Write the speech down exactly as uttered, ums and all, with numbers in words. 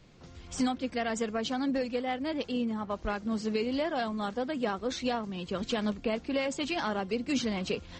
Sinoptiklər Azərbaycanın bölgələrinə də eyni hava proqnozu verirlər. Rayonlarda da yağış yağmayacaq. Cənub-qərb küləyi əsəcək, ara bir güclənəcək.